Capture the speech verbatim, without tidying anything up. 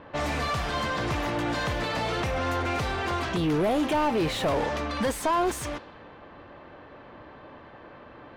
Die Ray Garvey Show. The songs